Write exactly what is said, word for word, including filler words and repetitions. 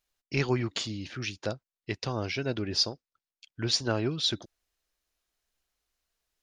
Hiroyuki Fujita étant un jeune adolescent, le scénario se concentre